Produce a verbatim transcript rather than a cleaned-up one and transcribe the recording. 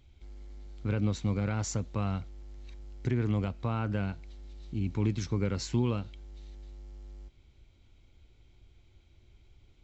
vrednostnog rasapa, privrednog pada i političkog rasula,